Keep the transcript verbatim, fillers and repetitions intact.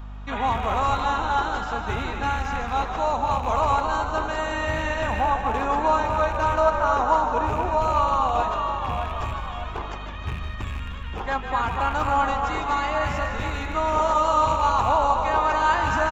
પાટણ રોણચી માએ સધીનો વાહો કેવરાય છે.